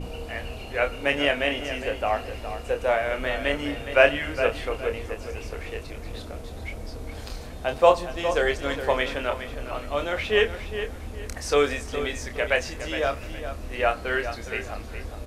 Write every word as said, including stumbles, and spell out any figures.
And you have many amenities that are that are many values of short weddings that is associated with this consumption. So, unfortunately, there is no information of, on ownership, so this limits the capacity of the authors to say something.